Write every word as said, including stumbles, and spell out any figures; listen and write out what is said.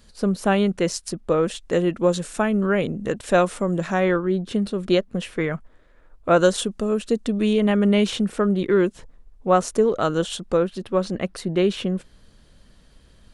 Some scientists supposed that it was a fine rain that fell from the higher regions of the atmosphere. Others supposed it to be an emanation from the earth, while still others supposed it was an exudation